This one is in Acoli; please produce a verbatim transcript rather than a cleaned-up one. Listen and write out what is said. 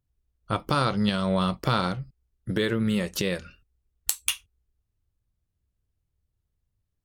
Apar nyanga wang apar bedo mia acel.